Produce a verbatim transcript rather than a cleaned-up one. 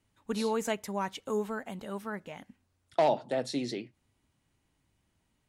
would you always like to watch over and over again? Oh, that's easy.